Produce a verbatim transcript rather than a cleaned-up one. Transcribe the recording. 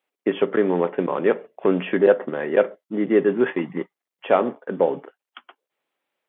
Il suo primo matrimonio, con Juliette Meyer, gli diede due figli, Chan e Bode.